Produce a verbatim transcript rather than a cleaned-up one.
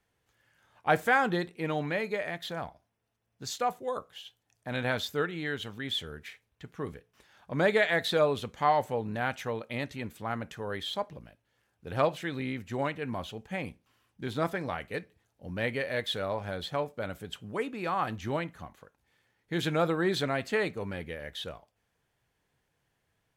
I found it in Omega X L. The stuff works, and it has thirty years of research to prove it. Omega X L is a powerful natural anti-inflammatory supplement that helps relieve joint and muscle pain. There's nothing like it. Omega X L has health benefits way beyond joint comfort. Here's another reason I take Omega X L.